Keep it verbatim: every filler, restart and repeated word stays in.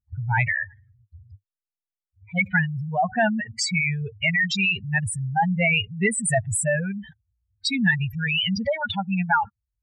provider. Hey friends, welcome to Energy Medicine Monday. This is episode two ninety-three, and today we're talking about